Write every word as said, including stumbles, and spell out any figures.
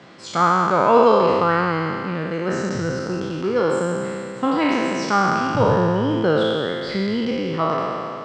strong girls around, you know, they listen to the squeaky wheels. And sometimes it's the strong people who need those groups, who need to be helped.